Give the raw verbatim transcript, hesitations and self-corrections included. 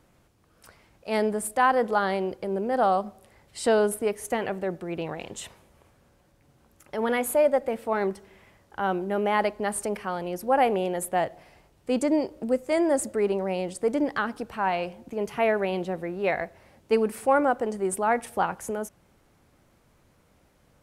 And this dotted line in the middle shows the extent of their breeding range. And when I say that they formed um, nomadic nesting colonies, what I mean is that they didn't, within this breeding range, they didn't occupy the entire range every year. They would form up into these large flocks, and those